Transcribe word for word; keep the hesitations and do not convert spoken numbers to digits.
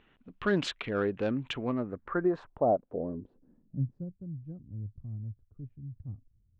The prince carried them to one of the prettiest platforms, and set them gently upon its cushioned top.